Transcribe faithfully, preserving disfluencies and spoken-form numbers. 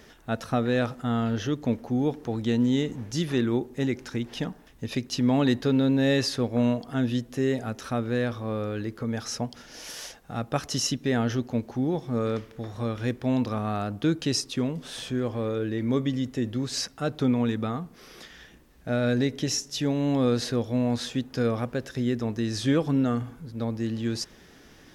à travers un jeu concours pour gagner dix vélos électriques. Effectivement, les Thononnais seront invités à travers euh, les commerçants à participer à un jeu concours euh, pour répondre à deux questions sur euh, les mobilités douces à Thonon-les-Bains. Euh, les questions euh, seront ensuite euh, rapatriées dans des urnes, dans des lieux